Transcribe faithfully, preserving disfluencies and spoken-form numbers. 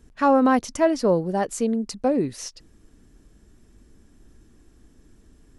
How am I to tell it all without seeming to boast?